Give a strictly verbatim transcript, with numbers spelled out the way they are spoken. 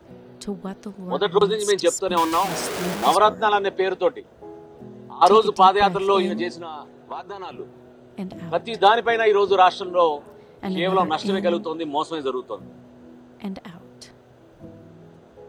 to what the Lord మొదటి రోజు నుంచి మేము చెప్తూనే ఉన్నాం నవరత్నాలు అనే పేరుతోటి ఆ రోజు పాదయాత్రలో ఈయన చేసిన వాగ్దానాలు ప్రతి దానిపైన ఈ రోజు రాష్ట్రంలో కేవలం నష్టమే కలుగుతుంది, మోసమే జరుగుతుంది.